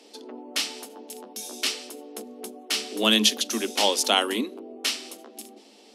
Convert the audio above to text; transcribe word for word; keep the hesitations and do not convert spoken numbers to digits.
one inch extruded polystyrene,